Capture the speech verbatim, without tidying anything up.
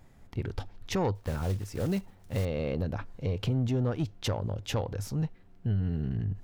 ていると。蝶ってのはあれですよね。えー、なんだ、えー、拳銃の一丁の蝶ですね。うん。